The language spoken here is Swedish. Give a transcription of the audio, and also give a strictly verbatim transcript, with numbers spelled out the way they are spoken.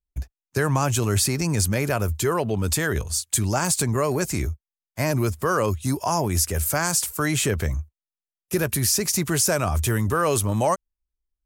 Their modular seating is made out of durable materials to last and grow with you. And with Burrow, you always get fast, free shipping. Get up to sixty percent off during Burrow's Memorial